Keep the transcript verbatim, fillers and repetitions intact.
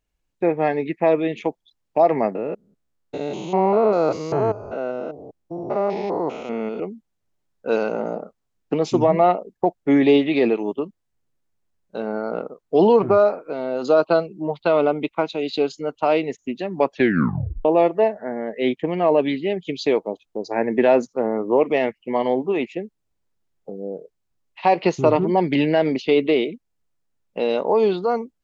Bu sefer hani gitar beni çok sarmadı. Ee, Hı Tınısı hı. bana çok büyüleyici gelir Wood'un. Ee, Olur Evet. da e, zaten muhtemelen birkaç ay içerisinde tayin isteyeceğim. Batı buralarda e, eğitimini alabileceğim kimse yok açıkçası. Hani biraz e, zor bir enstrüman olduğu için e, herkes Hı hı. tarafından bilinen bir şey değil. E, o yüzden